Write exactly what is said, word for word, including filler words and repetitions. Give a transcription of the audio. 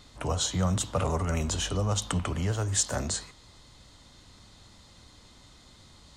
Actuacions per a l'organització de les tutories a distància.